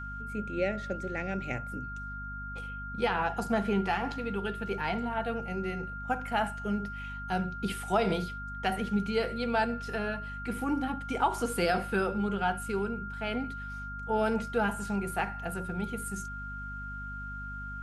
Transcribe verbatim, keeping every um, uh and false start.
sie dir schon so lange am Herzen? Ja, erstmal vielen Dank, liebe Dorit, für die Einladung in den Podcast und ähm, ich freue mich, dass ich mit dir jemand äh, gefunden habe, die auch so sehr für Moderation brennt. Und du hast es schon gesagt, also für mich ist es